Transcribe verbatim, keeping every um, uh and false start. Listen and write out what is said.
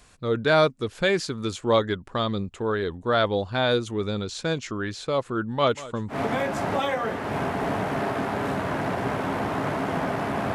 No doubt the face of this rugged promontory of gravel has, within a century, suffered much from